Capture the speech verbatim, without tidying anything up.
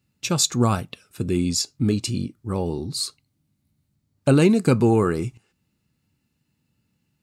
just right for these meaty roles. Elena Gabori